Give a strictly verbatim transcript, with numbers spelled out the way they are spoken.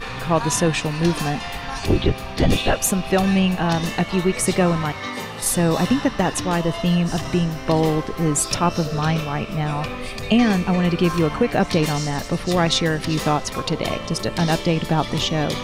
called The Social Movement. We just finished up some filming um, a few weeks ago, and like, so I think that that's why the theme of being bold is top of mind right now. And I wanted to give you a quick update on that before I share a few thoughts for today, just an update about the show.